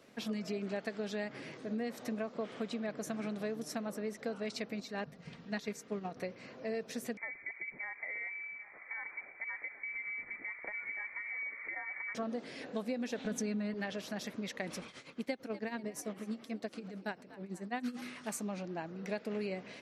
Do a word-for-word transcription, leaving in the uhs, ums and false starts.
Ważny dzień, dlatego że my w tym roku obchodzimy jako Samorząd Województwa Mazowieckiego dwadzieścia pięć lat naszej wspólnoty. Przez te rządy, bo wiemy, że pracujemy na rzecz naszych mieszkańców. I te programy są wynikiem takiej debaty pomiędzy nami a samorządami. Gratuluję